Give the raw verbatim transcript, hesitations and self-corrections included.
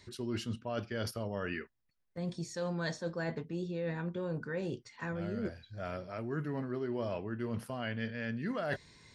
Solutions Podcast. How are you? Thank you so much. So glad to be here. I'm doing great. How are All you? Right. Uh, we're doing really well. We're doing fine. And, and you actually